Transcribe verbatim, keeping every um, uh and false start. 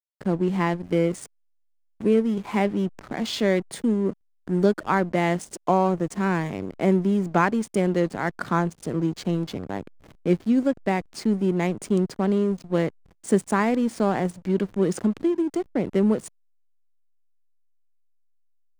because we have this really heavy pressure to look our best all the time. And these body standards are constantly changing. Like, if you look back to the nineteen twenties, what society saw as beautiful is completely different than what